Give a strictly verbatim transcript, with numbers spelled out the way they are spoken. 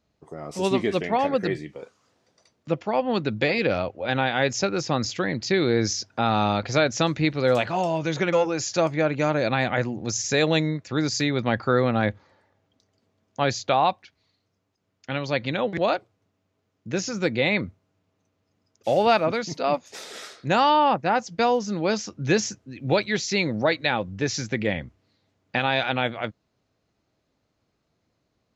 Well, well the, the problem with crazy, the but... the problem with the beta, and I, I had said this on stream too, is because uh, I had some people that are like, "Oh, there's gonna be all this stuff, yada yada," and I, I was sailing through the sea with my crew, and I I stopped, and I was like, you know what? This is the game. All that other stuff, nah, that's bells and whistles. This, what you're seeing right now, this is the game, and I and I've. I've